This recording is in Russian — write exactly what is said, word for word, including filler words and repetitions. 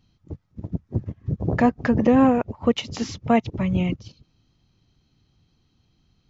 Как когда хочется спать понять.